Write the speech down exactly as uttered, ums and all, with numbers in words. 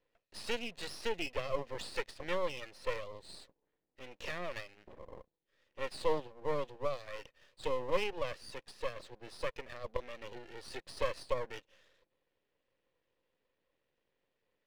City to City got over six million sales and counting, and it sold worldwide. So way less success with his second album, and his success started